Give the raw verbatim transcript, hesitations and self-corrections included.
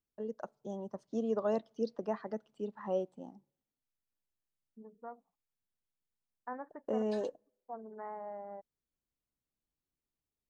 خلت أف- يعني تفكيري يتغير كتير تجاه حاجات كتير في حياتي يعني. بالظبط. انا نفس الكلام. آه، كان